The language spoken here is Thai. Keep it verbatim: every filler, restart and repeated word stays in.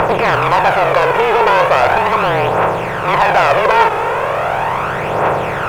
ทุกอย่างมาประชุมกันพี่ก็มาสายครึ่งชั่วโมงมีใครด่าพี่บ้าง